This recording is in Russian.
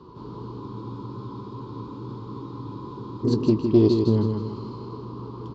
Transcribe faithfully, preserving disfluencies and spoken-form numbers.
Песня.